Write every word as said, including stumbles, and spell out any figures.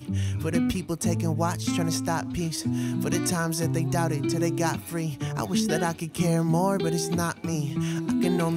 For the people taking watch, trying to stop peace. For the times that they doubted till they got free. I wish that I could care more, but it's not me. I can only